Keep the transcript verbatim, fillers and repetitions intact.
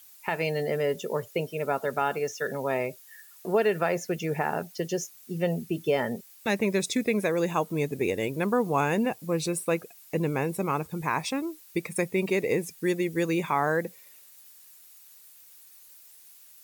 having an image or thinking about their body a certain way, what advice would you have to just even begin? I think there's two things that really helped me at the beginning. Number one was just like an immense amount of compassion, because I think it is really, really hard